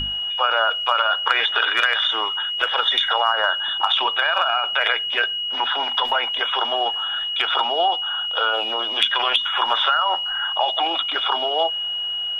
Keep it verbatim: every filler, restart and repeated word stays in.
para, para, para este regresso da Francisca Laia à sua terra, à terra que, no fundo, também que a formou, que a formou uh, nos escalões de formação, ao clube que a formou,